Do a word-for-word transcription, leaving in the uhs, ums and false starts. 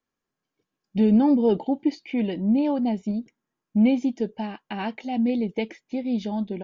De nombreux groupuscules néo-nazis n'hésitent pas à acclamer les ex-dirigeants de leur